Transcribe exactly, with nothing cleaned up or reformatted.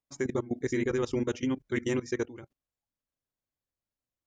di bambù e si ricadeva su un bacino ripieno di segatura.